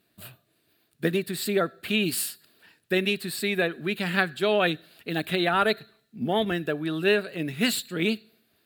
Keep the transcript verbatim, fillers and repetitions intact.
They need to see our peace. They need to see that we can have joy in a chaotic moment that we live in history,